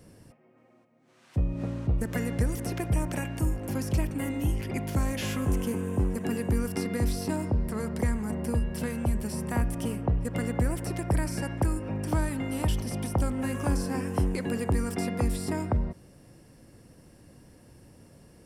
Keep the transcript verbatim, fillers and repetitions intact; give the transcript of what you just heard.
Я полюбила в тебе доброту, твой взгляд на мир и твои шутки. Я полюбила в тебе все, твою прямоту, твои недостатки. Я полюбила в тебе красоту, твою нежность, бездонные глаза. Я полюбила в тебе все.